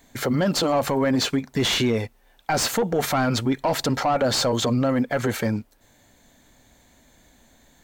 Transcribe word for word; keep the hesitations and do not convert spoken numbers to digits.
for Mental Health Awareness Week this year. As football fans, we often pride ourselves on knowing everything.